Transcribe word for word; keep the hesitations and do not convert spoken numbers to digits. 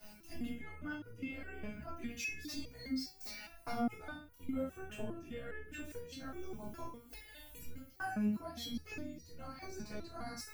and give you a map of the area and help you choose team names. After that, you go for a tour of the area, which will finish in our little bubble. If you have any questions, please do not hesitate to ask.